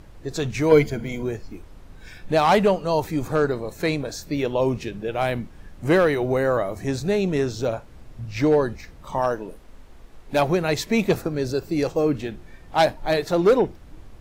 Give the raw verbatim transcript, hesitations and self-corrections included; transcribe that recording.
It's a joy to be with you. Now, I don't know if you've heard of a famous theologian that I'm very aware of. His name is uh, George Carlin. Now, when I speak of him as a theologian, I, I, it's a little